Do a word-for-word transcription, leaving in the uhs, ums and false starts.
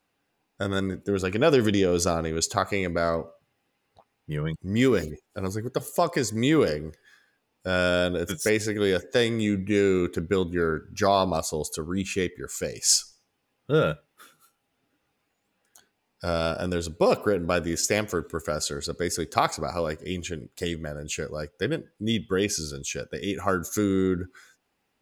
And then there was like another video was on. He was talking about mewing. Mewing. And I was like, what the fuck is mewing? And it's, it's basically a thing you do to build your jaw muscles to reshape your face. Huh. Uh, and there's a book written by these Stanford professors that basically talks about how like ancient cavemen and shit, like they didn't need braces and shit. They ate hard food.